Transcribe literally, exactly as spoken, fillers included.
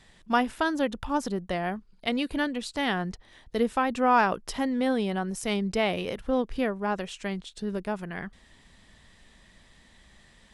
My funds are deposited there, and you can understand that if I draw out ten million on the same day, it will appear rather strange to the governor.